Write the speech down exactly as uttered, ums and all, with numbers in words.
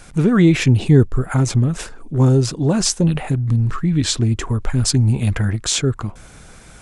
The variation here per azimuth was less than it had been previously to our passing the Antarctic Circle.